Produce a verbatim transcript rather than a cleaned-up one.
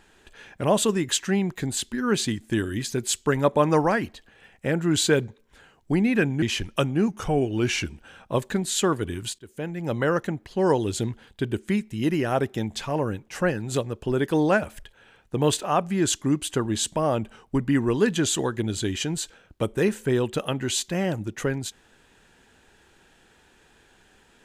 and also the extreme conspiracy theories that spring up on the right. Andrews said, "We need a nation, a new coalition of conservatives defending American pluralism to defeat the idiotic, intolerant trends on the political left. The most obvious groups to respond would be religious organizations, but they failed to understand the trends."